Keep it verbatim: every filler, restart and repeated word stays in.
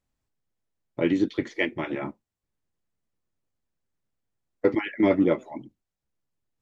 Weil diese Tricks kennt man ja. Hört man ja immer wieder von.